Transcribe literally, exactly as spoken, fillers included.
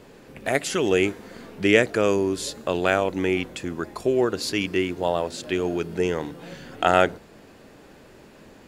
Actually, the Echoes allowed me to record a C D while I was still with them. I